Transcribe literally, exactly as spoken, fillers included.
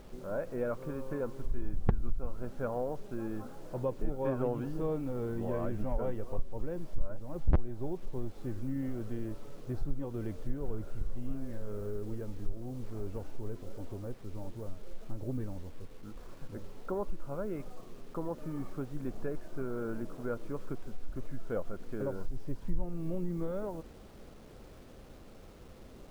Ouais, et alors quels étaient un peu tes, tes auteurs références et, oh bah pour et tes envies? Robinson, euh, il y a les genres, il n'y a pas de problème. Ouais. Pour les autres, euh, c'est venu des, des souvenirs de lecture, euh, Kipling, euh, William Burroughs, euh, Georges Collet pour Fantomètre, genre un, un gros mélange en fait. Mais comment tu travailles et comment tu choisis les textes, euh, les couvertures, ce que tu, ce que tu fais en fait que... Alors c'est suivant mon humeur.